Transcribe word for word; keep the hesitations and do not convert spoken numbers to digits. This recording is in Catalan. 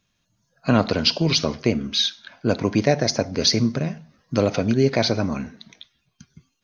En el transcurs del temps, la propietat ha estat de sempre de la família Casademont.